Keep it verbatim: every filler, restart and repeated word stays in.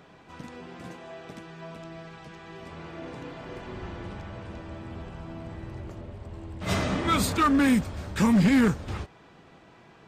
Mister Meat, come here!